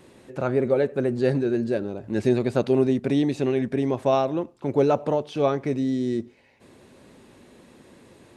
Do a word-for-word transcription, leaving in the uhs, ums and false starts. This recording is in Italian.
tra virgolette, leggende del genere, nel senso che è stato uno dei primi, se non il primo a farlo, con quell'approccio anche di